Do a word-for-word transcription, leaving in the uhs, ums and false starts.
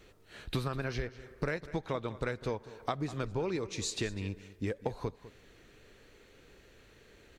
To znamená, že predpokladom preto, aby sme boli očistení, je ochota.